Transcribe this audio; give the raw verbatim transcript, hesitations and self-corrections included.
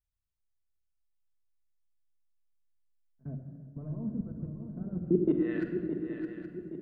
ما انا بوصف بس فعلا في